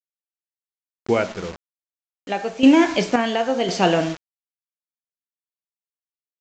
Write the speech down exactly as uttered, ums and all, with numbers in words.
cuatro. La cocina está al lado del salón.